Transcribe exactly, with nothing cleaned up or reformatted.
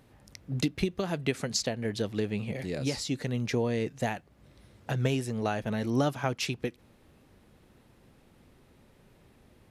D- people have different standards of living here. Yes. yes, you can enjoy that amazing life, and I love how cheap it